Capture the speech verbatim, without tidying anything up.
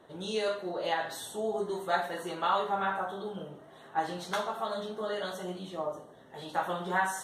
maníaco, é absurdo, vai fazer mal e vai matar todo mundo. A gente não está falando de intolerância religiosa, a gente está falando de racismo.